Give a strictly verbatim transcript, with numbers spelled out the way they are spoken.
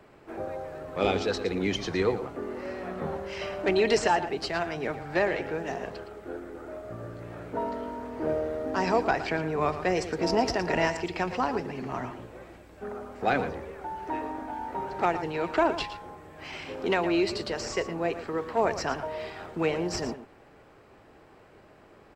Well, I was just getting used to the old one. When you decide to be charming, you're very good at it. I hope I've thrown you off base, because next I'm going to ask you to come fly with me tomorrow. Fly with you? It's part of the new approach. You know, we used to just sit and wait for reports on winds and